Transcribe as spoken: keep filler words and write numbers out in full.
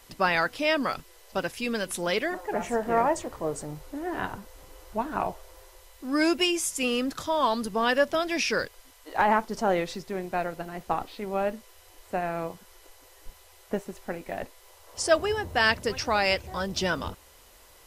by our camera. But a few minutes later... Look at her, her, her eyes are closing. Yeah. Wow. Ruby seemed calmed by the Thundershirt. I have to tell you, she's doing better than I thought she would. So, this is pretty good. So we went back to try it on Gemma.